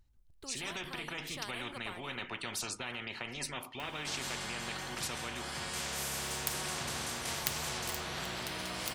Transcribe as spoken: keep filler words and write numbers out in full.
Следует прекратить валютные войны путем создания механизмов плавающих обменных курсов валют.